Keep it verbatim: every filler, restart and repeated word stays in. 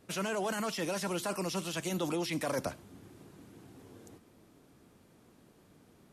Sonero, buenas noches. Gracias por estar con nosotros aquí en W Sin Carreta.